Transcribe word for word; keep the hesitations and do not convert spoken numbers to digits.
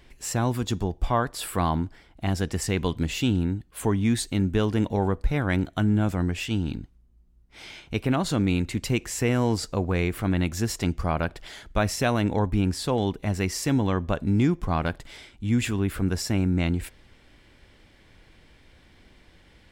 salvageable parts from as a disabled machine for use in building or repairing another machine. It can also mean to take sales away from an existing product by selling or being sold as a similar but new product, usually from the same manufacturer.